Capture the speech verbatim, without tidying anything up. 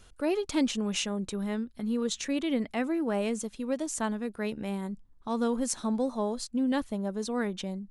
Great attention was shown to him, and he was treated in every way as if he were the son of a great man, although his humble host knew nothing of his origin.